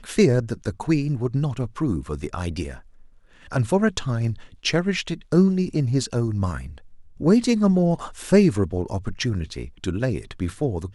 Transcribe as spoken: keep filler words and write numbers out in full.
feared that the Queen would not approve of the idea, and for a time cherished it only in his own mind, waiting a more favourable opportunity to lay it before the